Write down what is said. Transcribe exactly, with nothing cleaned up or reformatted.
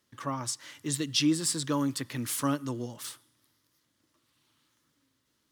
the cross is that Jesus is going to confront the wolf.